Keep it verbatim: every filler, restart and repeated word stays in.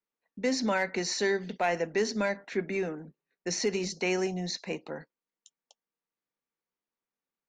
Bismarck is served by the "Bismarck Tribune", the city's daily newspaper.